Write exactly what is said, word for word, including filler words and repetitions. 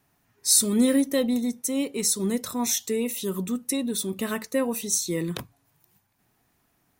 Son irritabilité et son étrangeté firent douter de son caractère officiel.